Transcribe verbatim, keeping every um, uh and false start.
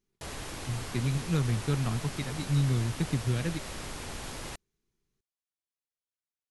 Kiểu như những lời mình chưa nói có khi đã bị nghi ngờ trước kịp hứa đấy bị.